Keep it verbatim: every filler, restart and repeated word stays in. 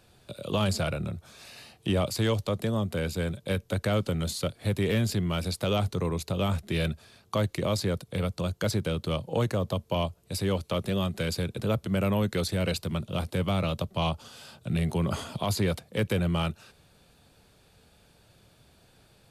lainsäädännön. Ja se johtaa tilanteeseen, että käytännössä heti ensimmäisestä lähtöruudusta lähtien kaikki asiat eivät ole käsiteltyä oikealla tapaa, ja se johtaa tilanteeseen, että läpi meidän oikeusjärjestelmän lähtee väärällä tapaa niin kuin asiat etenemään.